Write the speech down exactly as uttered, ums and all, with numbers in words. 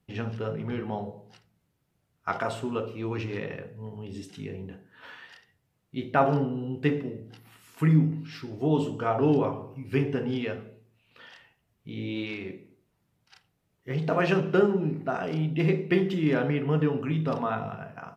jantando, e meu irmão, a caçula, que hoje é, não existia ainda. E estava um, um tempo frio, chuvoso, garoa e ventania. E a gente estava jantando, tá? E de repente a minha irmã deu um grito, a,